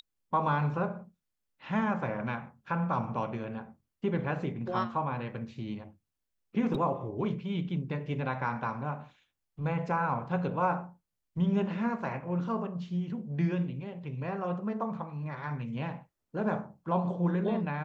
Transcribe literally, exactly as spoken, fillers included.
ประมาณสักห้าแสนอ่ะขั้นต่ำต่อเดือนอ่ะที่เป็น passive ว้า income เข้ามาในบัญชีอ่ะพี่รู้สึกว่าโอ้โหพี่กินจินตนาการตามนะแม่เจ้าถ้าเกิดว่ามีเงินห้าแสนโอนเข้าบัญชีทุกเดือนอย่างเงี้ยถึงแม้เราจะไม่ต้องทำงานอย่างเงี้ยแล้วแบบลองคูณเล่นๆนะ